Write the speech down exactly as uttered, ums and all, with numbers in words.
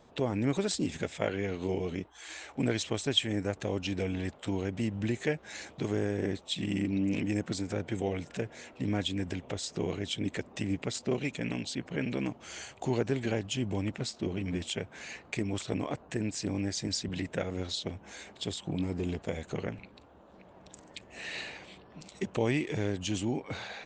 otto anni, ma cosa significa fare errori? Una risposta ci viene data oggi dalle letture bibliche, dove ci mh, viene presentata più volte l'immagine del pastore. Ci sono i cattivi pastori che non si prendono cura del gregge, i buoni pastori invece che mostrano attenzione e sensibilità verso ciascuna delle pecore. E poi eh, Gesù